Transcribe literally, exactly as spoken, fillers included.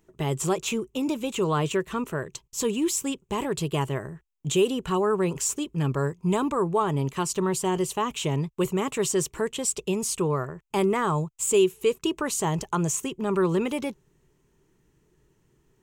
Beds let you individualize your comfort, so you sleep better together. J D Power ranks Sleep Number number one in customer satisfaction with mattresses purchased in-store. And now, save fifty percent on the Sleep Number Limited Edition.